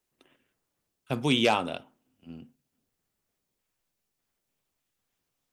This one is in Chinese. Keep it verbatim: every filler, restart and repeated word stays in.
很不一样的。嗯。